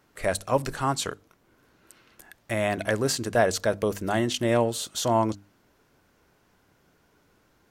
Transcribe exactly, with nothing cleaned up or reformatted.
cast of the concert. And I listened to that. It's got both Nine Inch Nails songs